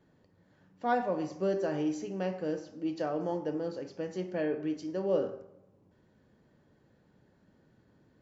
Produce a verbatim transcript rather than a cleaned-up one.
five of his birds are hissing macaws which are among the most expensive parrot breeds in the world